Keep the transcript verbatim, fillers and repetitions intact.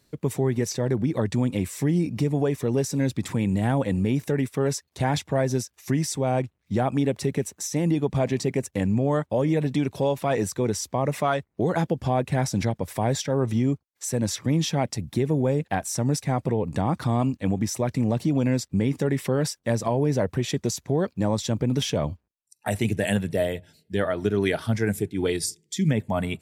Before we get started, we are doing a free giveaway for listeners between now and May thirty-first. Cash prizes, free swag, yacht meetup tickets, San Diego Padre tickets, and more. All you got to do to qualify is go to Spotify or Apple Podcasts and drop a five-star review. Send a screenshot to giveaway at summers capital dot com, and we'll be selecting lucky winners May thirty-first. As always, I appreciate the support. Now let's jump into the show. I think at the end of the day, there are literally one hundred fifty ways to make money.